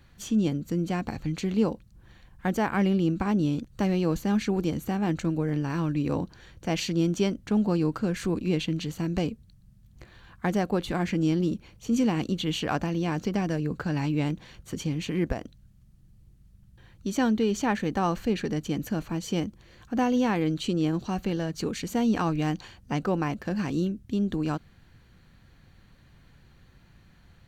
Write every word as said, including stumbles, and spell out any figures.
七年增加 百分之六。 而在二零零八年，大约有 三十五点三万中国人来澳旅游，在十年间，中国游客数跃升至三倍。而在过去二十年里，新西兰一直是澳大利亚最大的游客来源，此前是日本。一项对下水道废水的检测发现，澳大利亚人去年花费了九十三亿澳元来购买可卡因、冰毒药。